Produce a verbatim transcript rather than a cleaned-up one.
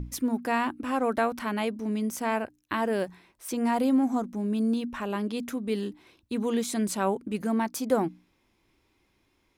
स्मुकआ भारतआव थानाय बुमिनसार आरो सिङारि महर बुमिननि फालांगि थुबिल इभ'ल्युशन्सआव बिगोमाथि दं।